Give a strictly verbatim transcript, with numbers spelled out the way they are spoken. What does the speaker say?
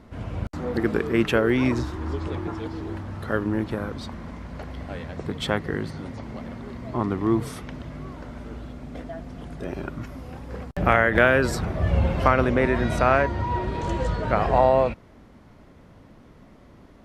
Look at the H R Es, carbon rear caps, the checkers on the roof. Damn. Alright guys, finally made it inside. Got all